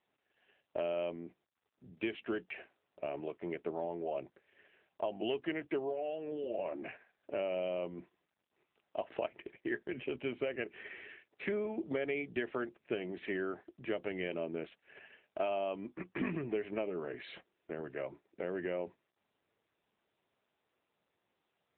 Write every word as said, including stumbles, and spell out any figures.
um, district. I'm looking at the wrong one. I'm looking at the wrong one. Um, I'll find it here in just a second. Too many different things here jumping in on this. Um, there's another race. There we go. There we go.